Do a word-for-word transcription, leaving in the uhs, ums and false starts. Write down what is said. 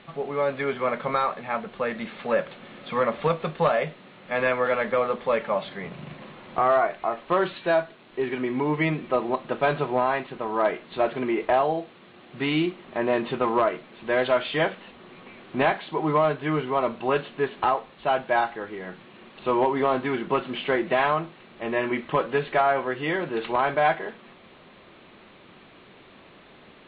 what we want to do is we want to come out and have the play be flipped. So we're going to flip the play, and then we're going to go to the play call screen. Alright, our first step is going to be moving the defensive line to the right. So that's going to be L, B, and then to the right. So there's our shift. Next, what we want to do is we want to blitz this outside backer here. So what we want to do is we blitz him straight down, and then we put this guy over here, this linebacker,